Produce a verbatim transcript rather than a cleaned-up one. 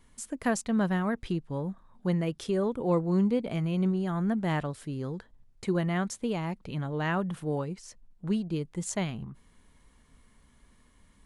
It's the custom of our people, when they killed or wounded an enemy on the battlefield, to announce the act in a loud voice. We did the same.